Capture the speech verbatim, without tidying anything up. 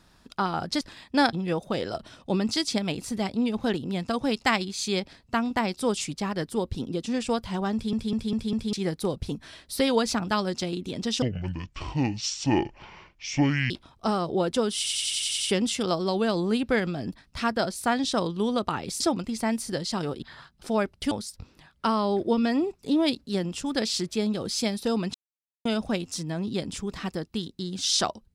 呃，这那音乐会了，我们之前每一次在音乐会里面都会带一些当代作曲家的作品，也就是说台湾听听听听听的作品，所以我想到了这一点，这是我们的特色，所以呃，我就选取了 Lowell Lieberman 他的三首 Lullabies， 是我们第三次的校友 For Tunes。呃，我们因为演出的时间有限，所以我们音乐会只能演出他的第一首。